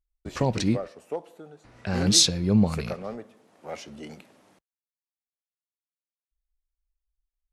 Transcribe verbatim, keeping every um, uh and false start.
property and save your money.